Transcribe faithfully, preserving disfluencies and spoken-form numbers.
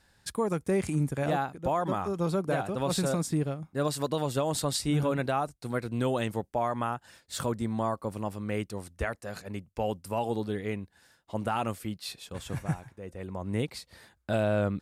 Scoort ook tegen Inter. Ja, Parma. Dat, dat, dat was ook daar, ja, toch? Dat was, was in San Siro. Dat was, dat was wel een San Siro, ja. inderdaad. Toen werd het nul-een voor Parma. Schoot die Marco vanaf een meter of dertig. En die bal dwarrelde erin. Handanovic, zoals zo vaak, deed helemaal niks. Um,